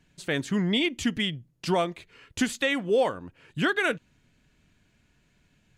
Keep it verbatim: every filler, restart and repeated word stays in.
fans who need to be drunk to stay warm. You're going to